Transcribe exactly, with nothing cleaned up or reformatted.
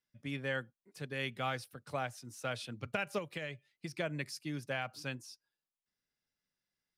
be there today, guys, for class in session, but that's okay. He's got an excused absence.